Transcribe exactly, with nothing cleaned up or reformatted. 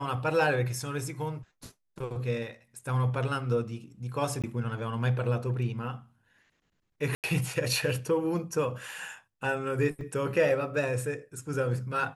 a parlare perché si sono resi conto che stavano parlando di, di cose di cui non avevano mai parlato prima e quindi a un certo punto hanno detto, ok, vabbè, se- scusami, ma